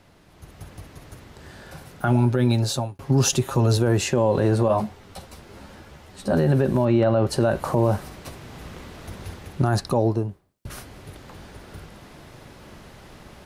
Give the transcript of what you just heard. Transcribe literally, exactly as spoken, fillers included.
I'm going to bring in some rusty colours very shortly as well. Just adding a bit more yellow to that colour. Nice golden.